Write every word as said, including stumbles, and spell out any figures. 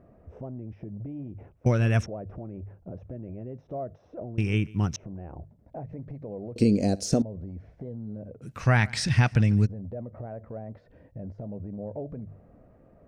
funding should be for that F Y twenty uh, spending, and it starts only eight months from now. I think people are looking at some of the thin uh, cracks happening within Democratic ranks and some of the more open